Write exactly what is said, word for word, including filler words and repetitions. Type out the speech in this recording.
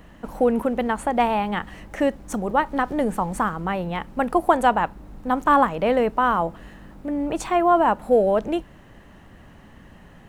คุณคุณเป็นนักแสดงอ่ะคือสมมติว่านับหนึ่งสองสามมาอย่างเงี้ยมันก็ควรจะแบบน้ำตาไหลได้เลยเปล่ามันไม่ใช่ว่าแบบโหนี่